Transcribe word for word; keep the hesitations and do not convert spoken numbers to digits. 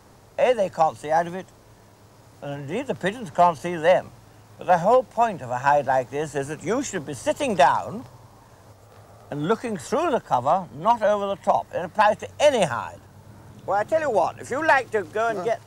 A, they can't see out of it, and indeed the pigeons can't see them. But the whole point of a hide like this is that you should be sitting down and looking through the cover, not over the top. It applies to any hide. Well, I tell you what, if you like to go and get